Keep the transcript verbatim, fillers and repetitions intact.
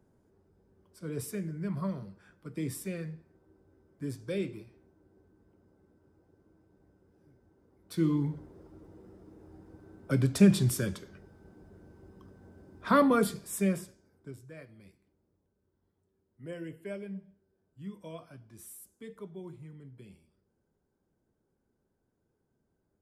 So they're sending them home, but they send this baby to a detention center. How much sense does that make? Mary Felon, you are a despicable human being.